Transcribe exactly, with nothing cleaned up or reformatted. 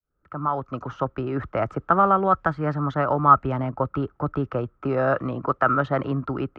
mitkä maut niin kuin sopii yhteen. Sitten tavallaan luottaa siihen semmoiseen omaan pieneen koti, kotikeittiöön, niin kuin tämmöiseen intuit,